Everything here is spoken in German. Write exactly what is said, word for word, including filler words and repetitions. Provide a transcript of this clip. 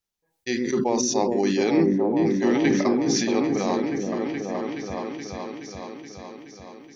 gegenüber Savoyen endgültig abgesichert werden.